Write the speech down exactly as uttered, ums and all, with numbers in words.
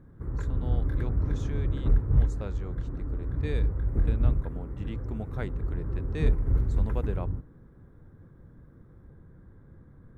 その翌週にもうスタジオ来てくれて、でなんかもうリリックも書いてくれてて、その場でラップ